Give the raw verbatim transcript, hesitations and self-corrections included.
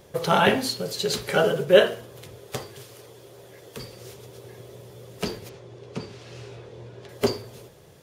Times. Let's just cut it a bit.